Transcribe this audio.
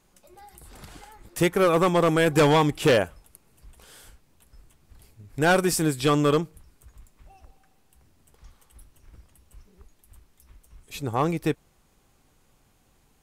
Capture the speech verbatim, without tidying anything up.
Tekrar adam aramaya devam ki. Neredesiniz canlarım? Şimdi hangi tep...